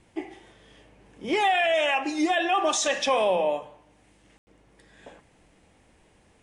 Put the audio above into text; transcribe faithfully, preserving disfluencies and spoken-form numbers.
¡Yeah! ¡Bien lo hemos hecho!